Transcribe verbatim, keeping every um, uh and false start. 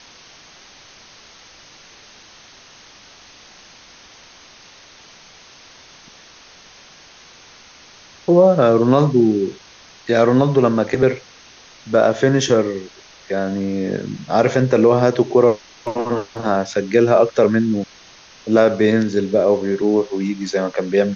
هو رونالدو، يعني رونالدو لما كبر بقى فينيشر. يعني عارف انت اللي هو هاتوا الكرة هسجلها اكتر منه. لا بينزل بقى وبيروح ويجي زي ما كان بيعمل